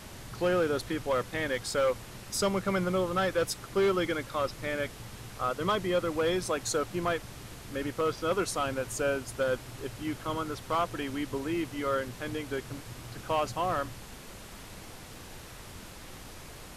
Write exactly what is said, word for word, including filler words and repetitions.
clearly those people are panicked. So someone come in the middle of the night, that's clearly going to cause panic. Uh, there might be other ways, like so if you might maybe post another sign that says that if you come on this property, we believe you are intending to, to cause harm.